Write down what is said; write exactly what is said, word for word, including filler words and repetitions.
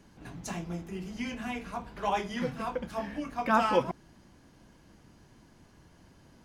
น้ำใจไมตรีที่ยื่นให้ครับรอยยิ้มครับคำพูดคำจา